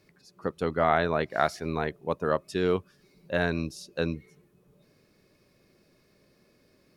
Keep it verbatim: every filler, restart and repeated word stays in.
crypto guy, like asking like what they're up to, and and